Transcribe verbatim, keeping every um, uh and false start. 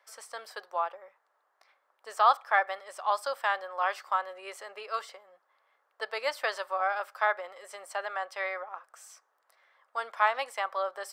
systems with water. Dissolved carbon is also found in large quantities in the ocean. The biggest reservoir of carbon is in sedimentary rocks. One prime example of this